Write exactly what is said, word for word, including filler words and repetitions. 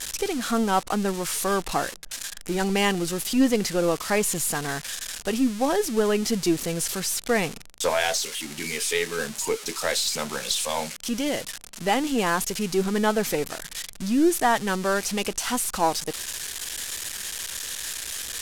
getting hung up on the refer part. The young man was refusing to go to a crisis center, but he was willing to do things for Spring. So I asked him if he would do me a favor and put the crisis number in his phone. He did. Then he asked if he'd do him another favor. Use that number to make a test call to the...